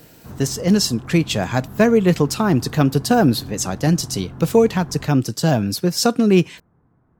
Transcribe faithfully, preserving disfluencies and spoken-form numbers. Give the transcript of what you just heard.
This innocent creature had very little time to come to terms with its identity before it had to come to terms with suddenly